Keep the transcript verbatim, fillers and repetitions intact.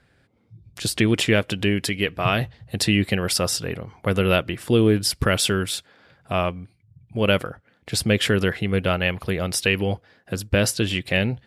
Just do what you have to do to get by until you can resuscitate them, whether that be fluids, pressors, um, whatever. Just make sure they're hemodynamically unstable as best as you can